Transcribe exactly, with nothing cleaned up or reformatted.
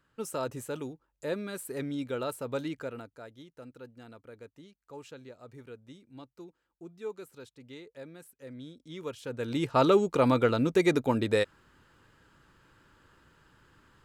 ಇದನ್ನು ಸಾಧಿಸಲು ಎಂಎಸ್ಎಂಇಗಳ ಸಬಲೀಕರಣಕ್ಕಾಗಿ ತಂತ್ರಜ್ಞಾನ ಪ್ರಗತಿ, ಕೌಶಲ್ಯ ಅಭಿವೃದ್ಧಿ ಮತ್ತು ಉದ್ಯೋಗ ಸೃಷ್ಟಿಗೆ ಎಂಎಸ್ಎಂಇ ಈ ವರ್ಷದಲ್ಲಿ ಹಲವು ಕ್ರಮಗಳನ್ನು ತೆಗೆದುಕೊಂಡಿದೆ.